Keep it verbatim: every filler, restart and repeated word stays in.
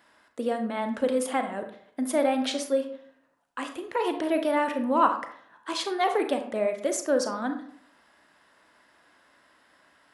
The young man put his head out and said anxiously, "I think I had better get out and walk. I shall never get there if this goes on."